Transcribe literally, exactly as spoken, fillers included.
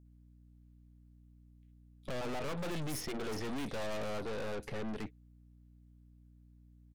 Uh, la roba del dissing l'hai seguita, uh, Kendrick?